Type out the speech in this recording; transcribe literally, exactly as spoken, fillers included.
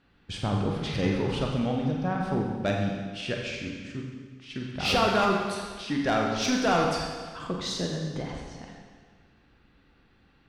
is fout opgeschreven of zat de man niet aan tafel bij die shoot, shoot, shoot, shoot-out. Shoot-out. Shoot-out. Mag ook sudden death zijn.